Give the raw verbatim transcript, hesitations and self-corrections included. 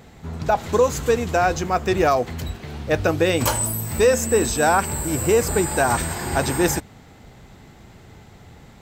da prosperidade material. É também festejar e respeitar a diversidade.